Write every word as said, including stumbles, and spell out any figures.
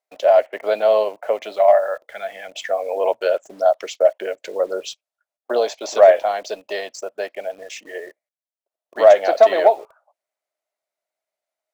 intact, because I know coaches are kind of hamstrung a little bit from that perspective, to where there's really specific right. times and dates that they can initiate reaching right. so out tell to me you. what